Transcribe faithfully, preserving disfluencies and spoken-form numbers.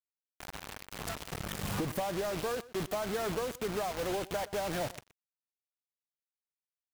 Good five-yard burst, good five-yard burst, good route. Way to work back downhill.